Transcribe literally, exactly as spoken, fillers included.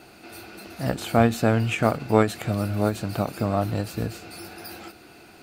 X five seven short voice command voice and talk command is this.